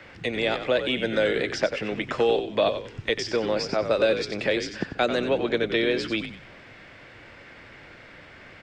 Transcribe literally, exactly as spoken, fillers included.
in the applet, even though exception will be caught, but it's still nice to have that there just in case. And then what we're going to do is we